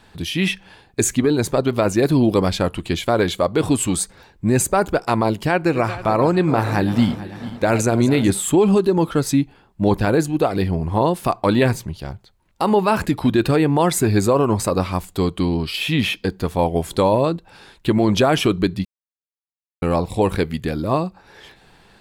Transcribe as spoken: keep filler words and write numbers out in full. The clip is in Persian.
شش اسکیبل نسبت به وضعیت حقوق بشر تو کشورش و به خصوص نسبت به عملکرد رهبران محلی در زمینه صلح و دموکراسی معترض بود و علیه اونها فعالیت میکرد. اما وقتی کودتای مارس هزار و نهصد و هفتاد و شش اتفاق افتاد که منجر شد به دیکتاتوری ژنرال خورخه ویدلا،